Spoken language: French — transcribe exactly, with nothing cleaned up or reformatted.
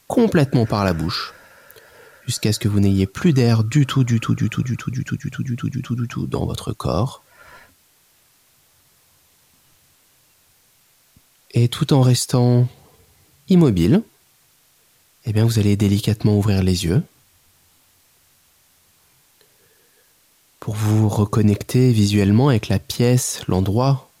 complètement par la bouche, jusqu'à ce que vous n'ayez plus d'air du tout, du tout, du tout, du tout, du tout, du tout, du tout, du tout, du tout dans votre corps. Et tout en restant immobile, eh bien vous allez délicatement ouvrir les yeux pour vous reconnecter visuellement avec la pièce, l'endroit